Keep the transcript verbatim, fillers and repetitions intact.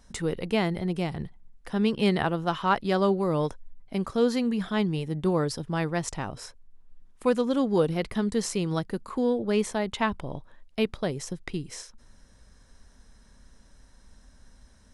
to it again and again, coming in out of the hot yellow world and closing behind me the doors of my rest house. For the little wood had come to seem like a cool wayside chapel, a place of peace.